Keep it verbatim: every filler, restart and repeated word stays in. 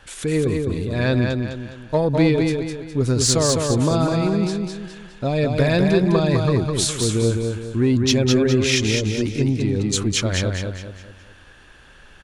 failed me, and, and albeit with a sorrowful mind, I abandoned my hopes for the regeneration of the Indians which I had